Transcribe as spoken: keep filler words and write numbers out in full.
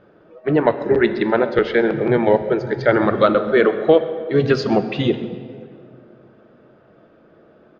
Umunyamakuru Rigimana Theogene ni umwe mu bakunzwe cyane mu Rwanda kubera uko yogeza umupira.